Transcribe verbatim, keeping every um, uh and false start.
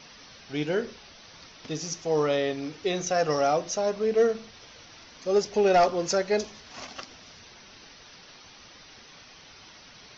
reader. This is for an inside or outside reader. So let's pull it out one second.